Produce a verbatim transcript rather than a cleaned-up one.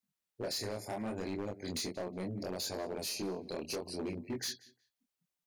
La seva fama deriva principalment de la celebració dels Jocs Olímpics